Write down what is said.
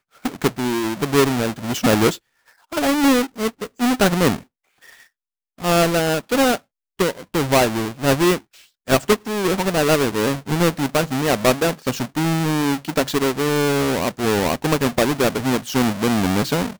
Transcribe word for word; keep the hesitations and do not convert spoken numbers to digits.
και ότι δεν μπορούν να λειτουργήσουν αλλιώς, αλλά είναι, είναι ταγμένοι. Αλλά τώρα το, το value, δηλαδή αυτό που έχω καταλάβει εδώ είναι ότι υπάρχει μια μπάντα που θα σου πει, κοίτα ξέρω εγώ, από ακόμα και από παλιότερα παιχνίδια της Sony που μπαίνουν μέσα,